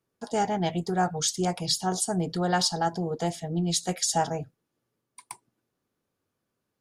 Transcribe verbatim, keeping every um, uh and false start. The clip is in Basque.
Gizartearen egitura guztiak estaltzen dituela salatu dute feministek sarri.